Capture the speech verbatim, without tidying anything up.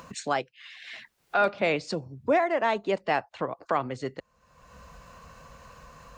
It's like, okay, so where did I get that thro- from? Is it the